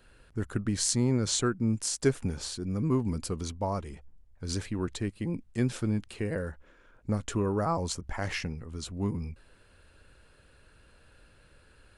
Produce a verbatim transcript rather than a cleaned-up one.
There could be seen a certain stiffness in the movements of his body, as if he were taking infinite care not to arouse the passion of his wound.